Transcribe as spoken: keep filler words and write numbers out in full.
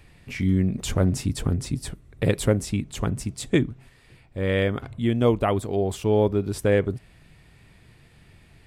June twenty twenty, uh, twenty twenty-two. Um, you no doubt all saw the disturbance